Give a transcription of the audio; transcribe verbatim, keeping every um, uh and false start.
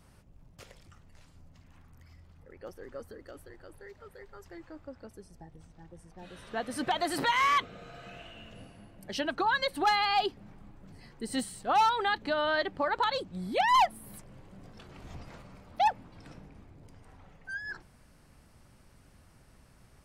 There he goes, there he goes, there he goes, there he goes, there he goes, there he goes, there he goes, goes, goes. This is bad, this is bad, this is bad, this is bad, this is bad, this is bad! I shouldn't have gone this way! This is so not good! Porta potty? Yes!